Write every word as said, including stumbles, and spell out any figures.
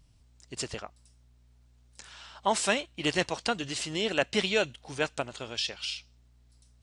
et cetera. Enfin, il est important de définir la période couverte par notre recherche.